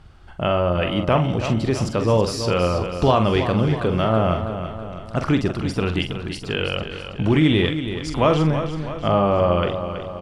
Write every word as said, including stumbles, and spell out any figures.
И там очень интересно сказалась плановая экономика на открытие этого месторождения. То есть бурили скважины,